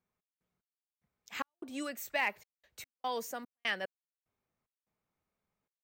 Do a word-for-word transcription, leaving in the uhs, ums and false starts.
How do you expect to follow some plan that